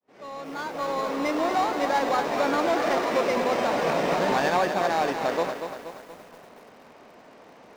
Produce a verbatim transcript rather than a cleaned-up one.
Me da igual, si ganamos es lo que importa. Mañana vais a ganar a Lizaco.